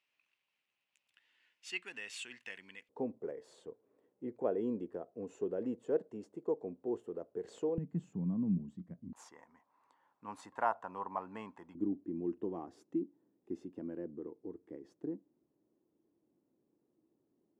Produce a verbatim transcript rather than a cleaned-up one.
Segue adesso il termine complesso, il quale indica un sodalizio artistico composto da persone che suonano musica insieme. Non si tratta normalmente di gruppi molto vasti, che si chiamerebbero orchestre,